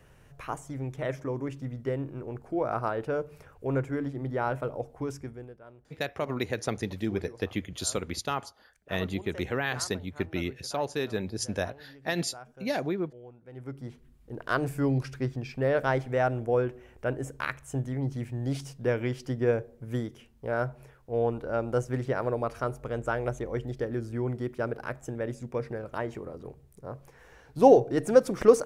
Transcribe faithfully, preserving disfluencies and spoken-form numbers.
passiven Cashflow durch Dividenden und Co. erhalte und natürlich im Idealfall auch Kursgewinne dann. That probably had something to do with it, that you could just sort of be stopped and you could be harassed and you could be assaulted and this and that. And yeah, we were... Und wenn ihr wirklich in Anführungsstrichen schnell reich werden wollt, dann ist Aktien definitiv nicht der richtige Weg. Ja? Und ähm, das will ich hier einfach nochmal transparent sagen, dass ihr euch nicht der Illusion gebt, ja, mit Aktien werde ich super schnell reich oder so. Ja? So, jetzt sind wir zum Schluss